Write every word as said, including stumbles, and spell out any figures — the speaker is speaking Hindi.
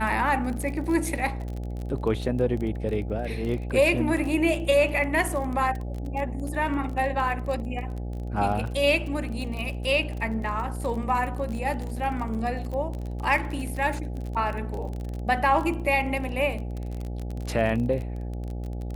हाँ यार मुझसे क्यों पूछ रहा है? तो क्वेश्चन तो रिपीट कर एक बार। एक एक मुर्गी ने एक अंडा सोमवार को दिया, दूसरा मंगलवार को दिया। हाँ। एक मुर्गी ने एक अंडा सोमवार को दिया, दूसरा मंगल को और तीसरा शुक्रवार को। बताओ कितने अंडे मिले? छह अंडे।